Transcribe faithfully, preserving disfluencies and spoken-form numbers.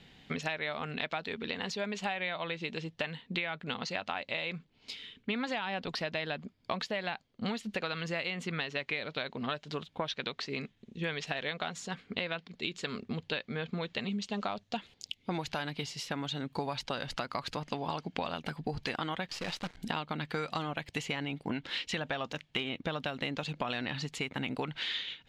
syömishäiriö on epätyypillinen syömishäiriö, oli siitä sitten diagnoosia tai ei. Millaisia ajatuksia teillä, onko teillä, muistatteko tämmöisiä ensimmäisiä kertoja, kun olette tullut kosketuksiin syömishäiriön kanssa? Ei välttämättä itse, mutta myös muiden ihmisten kautta. Mä muistan ainakin siis semmoisen kuvaston jostain kaksituhattaluvun alkupuolelta, kun puhuttiin anoreksiasta. Ja alkoi näkyä anorektisia, niin kun sillä pelotettiin, peloteltiin tosi paljon ja sitten siitä niin kun